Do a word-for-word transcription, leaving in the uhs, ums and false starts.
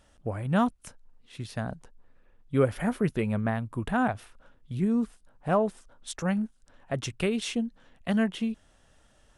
"Why not?" she said. "You have everything a man could have. Youth, health, strength, education, energy."